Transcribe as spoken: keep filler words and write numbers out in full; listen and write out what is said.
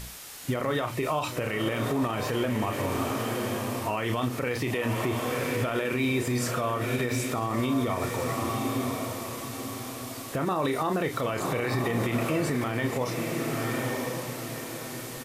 ja rojahti ahterilleen punaiselle matolle. Aivan presidentti Valéry Giscard d'Estaingin jalkoihin. Tämä oli amerikkalaispresidentin ensimmäinen kosmos.